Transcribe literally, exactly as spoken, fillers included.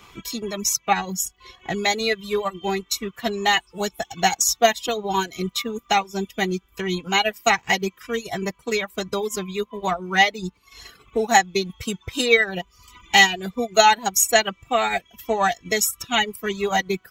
kingdom spouse, and many of you are going to connect with that special one in two thousand twenty-three. Matter of fact, I decree and declare for those of you who are ready, who have been prepared, and who God have set apart for this time for you, I decree